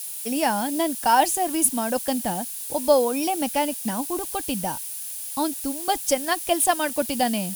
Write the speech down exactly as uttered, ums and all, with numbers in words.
ಗೆಳೆಯ ನನ್ car service ಮಾಡೋಕಂತ ಒಬ್ಬ ಒಳ್ಳೆ ಮೆಕ್ಯಾನಿಕ್‌ನ ಹುಡುಕ್ಕೊಟ್ಟಿದ್ದ. ಅವ್ನ್ ತುಂಬಾ ಚೆನ್ನಾಗ್ ಕೆಲ್ಸ ಮಾಡ್ಕೊಟ್ಟಿದಾನೆ.